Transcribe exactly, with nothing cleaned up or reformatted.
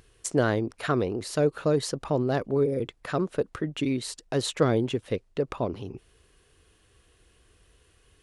His name coming so close upon that word, comfort produced a strange effect upon him.